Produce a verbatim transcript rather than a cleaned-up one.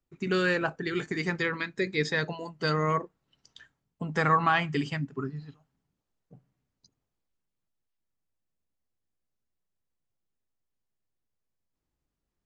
estilo de las películas que dije anteriormente, que sea como un terror, un terror más inteligente, por así decirlo.